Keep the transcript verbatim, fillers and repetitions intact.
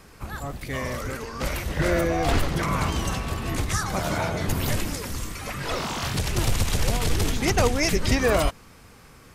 Okay, but, but, uh, find a way to kill her.